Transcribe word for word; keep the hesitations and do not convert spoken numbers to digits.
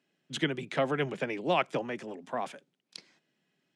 is going to be covered, and with any luck, they'll make a little profit.